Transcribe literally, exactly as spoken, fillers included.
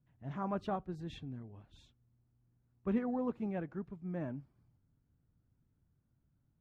and how much opposition there was. But here we're looking at a group of men